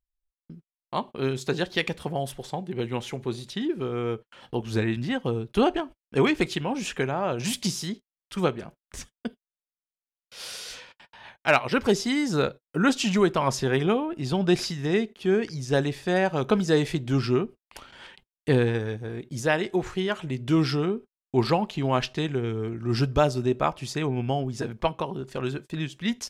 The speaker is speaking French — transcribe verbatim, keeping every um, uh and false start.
Hein euh, C'est-à-dire qu'il y a quatre-vingt-onze pour cent d'évaluation positive. Euh, donc vous allez me dire, euh, tout va bien. Et oui, effectivement, jusque-là, jusqu'ici, tout va bien. Alors, je précise, le studio étant assez réglo, ils ont décidé qu'ils allaient faire, comme ils avaient fait deux jeux, euh, ils allaient offrir les deux jeux aux gens qui ont acheté le, le jeu de base au départ, tu sais, au moment où ils n'avaient pas encore fait le, fait le split.